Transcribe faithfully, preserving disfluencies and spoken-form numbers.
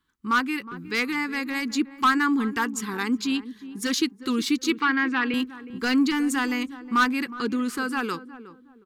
मागीर वेगळे वेगळे जी पानां म्हणटात झाडांची, जशी तुळशीची पानां जालीं, गंजन जालें, मागीर अदुळसा जालो.